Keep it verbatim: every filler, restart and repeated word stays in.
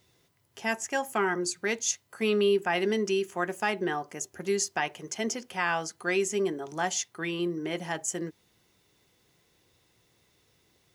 Catskill Farms' rich, creamy, vitamin D fortified milk is produced by contented cows grazing in the lush green mid-Hudson.